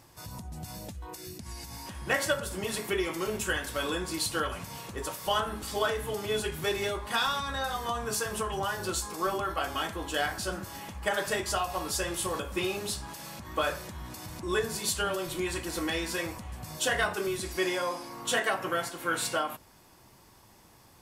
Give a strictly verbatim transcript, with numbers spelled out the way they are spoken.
Next up is the music video Moon Trance by Lindsey Stirling. It's a fun, playful music video, kinda along the same sort of lines as Thriller by Michael Jackson. Kinda takes off on the same sort of themes, but Lindsey Stirling's music is amazing. Check out the music video, check out the rest of her stuff.